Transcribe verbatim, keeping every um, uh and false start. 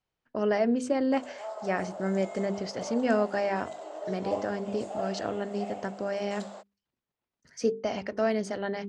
olemiselle. Ja sitten mä mietin, että just esim. Jooga ja meditointi voisi olla niitä tapoja. Ja sitten ehkä toinen sellainen